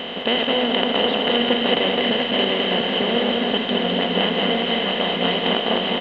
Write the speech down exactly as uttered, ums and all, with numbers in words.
Während der Ausbildung bei der Kristallisationszytometrie und auch weiter